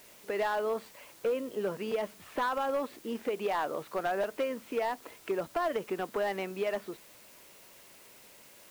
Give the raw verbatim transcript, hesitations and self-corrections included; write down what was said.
Operados en los días sábados y feriados, con advertencia que los padres que no puedan enviar a sus